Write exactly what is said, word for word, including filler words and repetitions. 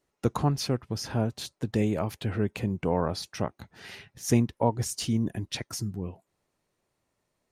The concert was held the day after Hurricane Dora struck Saint Augustine and Jacksonville.